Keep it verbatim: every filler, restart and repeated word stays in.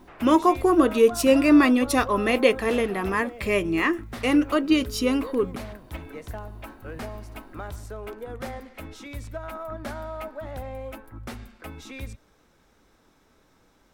Moko kuom odiechienge ma nyocha omed e kalenda mar Kenya en odiechieng Hud.